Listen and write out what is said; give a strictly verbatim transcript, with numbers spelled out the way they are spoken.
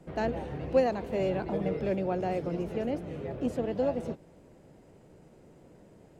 puedan acceder a un empleo en igualdad de condiciones y sobre todo que se